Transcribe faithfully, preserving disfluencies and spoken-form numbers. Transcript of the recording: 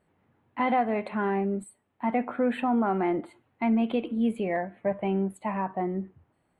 At other times, at a crucial moment, I make it easier for things to happen.